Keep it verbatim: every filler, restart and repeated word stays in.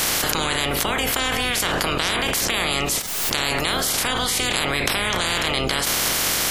With more than forty-five years of combined experience, diagnose, troubleshoot, and repair lab and industrial